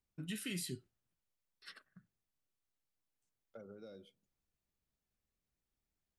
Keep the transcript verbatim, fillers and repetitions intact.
Difícil. É verdade.